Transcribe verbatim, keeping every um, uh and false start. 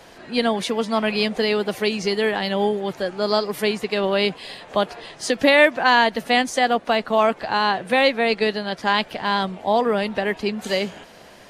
you know, she wasn't on her game today with the freeze either, I know, with the, the little freeze to give away. But superb uh, defence set up by Cork. Uh, very, very good in attack. Um, all around better team today.